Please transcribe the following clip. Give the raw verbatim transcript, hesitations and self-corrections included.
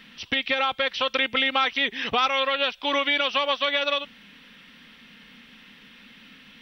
Σπίκερ απ' έξω, τριπλή μάχη. Βαρόν Ρόγες, Κουρουβίνος όμως στο κέντρο του.